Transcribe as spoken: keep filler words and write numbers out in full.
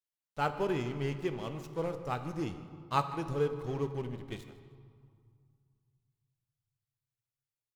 তারপরে মেয়েকে মানুষ করার তাগিদেই আঁকড়ে ধরেন পৌরকর্মীর পেশা।